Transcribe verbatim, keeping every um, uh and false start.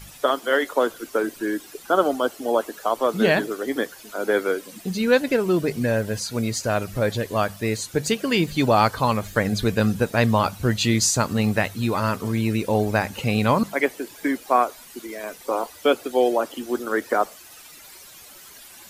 So I'm very close with those dudes. It's kind of almost more like a cover than yeah. it is a remix, you know, their version. Do you ever get a little bit nervous when you start a project like this, particularly if you are kind of friends with them, that they might produce something that you aren't really all that keen on? I guess there's two parts to the answer. First of all, like, you wouldn't reach out